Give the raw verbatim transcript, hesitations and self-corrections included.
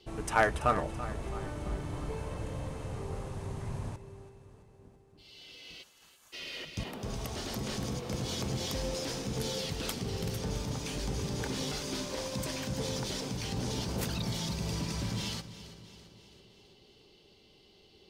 The entire tunnel.